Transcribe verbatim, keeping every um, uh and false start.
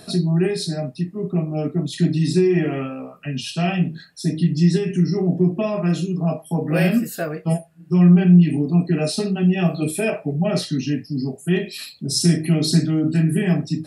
Si vous voulez, c'est un petit peu comme, comme ce que disait euh, Einstein, c'est qu'il disait toujours on ne peut pas résoudre un problème ouais, ça, oui. dans, dans le même niveau. Donc la seule manière de faire, pour moi, ce que j'ai toujours fait, c'est que c'est de d'élever un petit